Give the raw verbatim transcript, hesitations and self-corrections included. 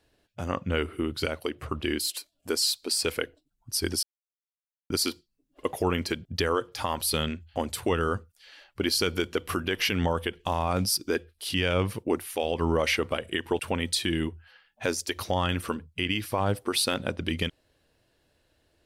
I don't know who exactly produced this specific. Let's see, this this is according to Derek Thompson on Twitter, but he said that the prediction market odds that Kiev would fall to Russia by April twenty-second has declined from eighty-five percent at the beginning